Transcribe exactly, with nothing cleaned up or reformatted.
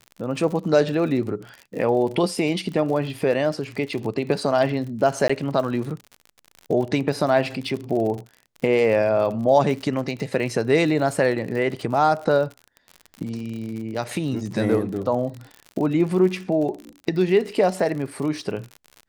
Eu não tive a oportunidade de ler o livro. Eu tô ciente que tem algumas diferenças, porque, tipo, tem personagem da série que não tá no livro. Ou tem personagem que, tipo, é, morre que não tem interferência dele, na série é ele que mata, e afins, entendeu? Entendo. Então, o livro, tipo, e do jeito que a série me frustra,